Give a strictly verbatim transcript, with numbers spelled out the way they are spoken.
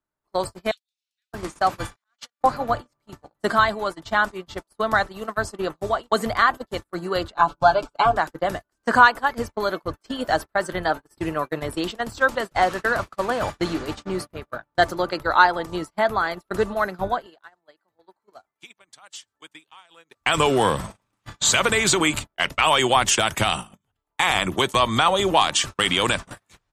Close to him, his selfless passion for Hawaii's people. Sakai, who was a championship swimmer at the University of Hawaii, was an advocate for U H athletics and academics. Sakai cut his political teeth as president of the student organization and served as editor of Kaleo, the U H newspaper. That's a look at your Island News headlines. For Good Morning Hawaii, I'm Leika Holokula. Keep in touch with the island and the world. Seven days a week at Maui Watch dot com and with the Maui Watch Radio Network.